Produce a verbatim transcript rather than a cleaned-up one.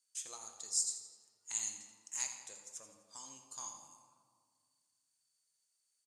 martial artist and actor from Hong Kong.